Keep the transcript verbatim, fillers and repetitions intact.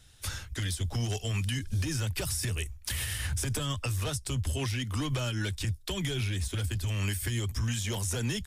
que les secours ont dû désincarcérer. C'est un vaste projet global qui est engagé. Cela fait en effet plusieurs années